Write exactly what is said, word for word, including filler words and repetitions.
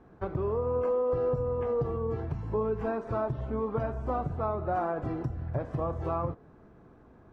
Pois essa chuva é só saudade, é só saudade.